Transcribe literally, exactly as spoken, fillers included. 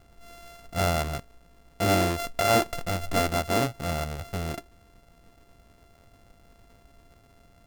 uh, is out of the level, uh, he